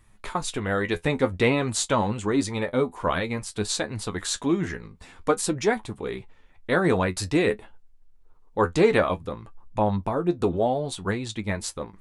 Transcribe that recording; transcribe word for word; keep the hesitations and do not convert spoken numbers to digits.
customary to think of damned stones raising an outcry against a sentence of exclusion, but subjectively, aerolites did, or data of them bombarded the walls raised against them.